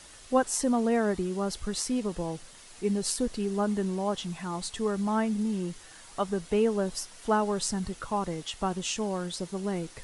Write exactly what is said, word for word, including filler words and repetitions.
What similarity was perceivable in the sooty London lodging-house to remind me of the bailiff's flower-scented cottage by the shores of the lake?